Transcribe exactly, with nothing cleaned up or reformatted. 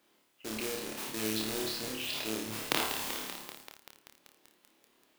Forget it, there is no such thing.